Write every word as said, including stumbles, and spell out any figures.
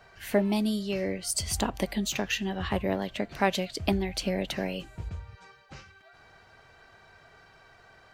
for many years to stop the construction of a hydroelectric project in their territory.